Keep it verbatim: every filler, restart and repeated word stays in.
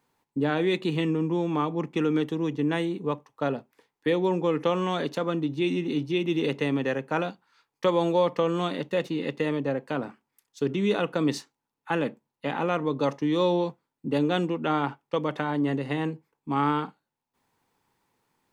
Njaweki hendu ndu ma ɓur kilometre uji nayi waktu kala. Pewol ngol tolno e caɓanɗe jeeɗiɗi e jeeɗiɗi e temedere kala. Toɓo ngo tolno e tati e temedere kala. So diwi alkamis, alet e alarba gartu yowo nde ganduɗa toɓata ñande hen ma